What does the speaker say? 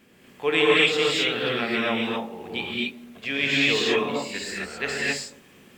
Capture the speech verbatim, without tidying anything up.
これにより信州の皆にじゅういっ章での一節です。